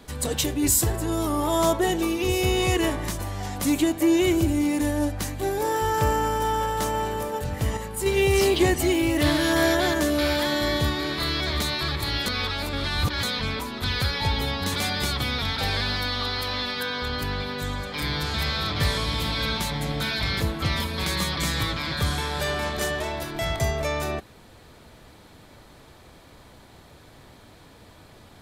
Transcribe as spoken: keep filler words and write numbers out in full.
تا که بی صدا بمیره دیگه دیره دیگه دیره